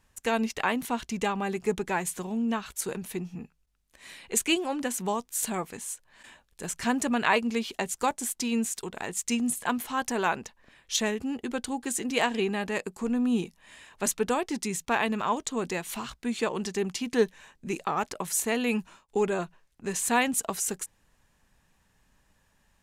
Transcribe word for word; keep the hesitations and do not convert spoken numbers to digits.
gar nicht einfach, die damalige Begeisterung nachzuempfinden. Es ging um das Wort Service. Das kannte man eigentlich als Gottesdienst oder als Dienst am Vaterland. Sheldon übertrug es in die Arena der Ökonomie. Was bedeutet dies bei einem Autor, der Fachbücher unter dem Titel The Art of Selling oder The Science of Success